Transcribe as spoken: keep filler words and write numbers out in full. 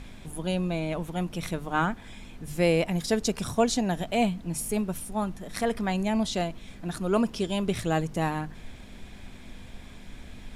עוברים, עוברים כחברה, ואני חושבת שככל שנראה, נשים בפרונט, חלק מהעניין הוא שאנחנו לא מכירים בכלל את ה...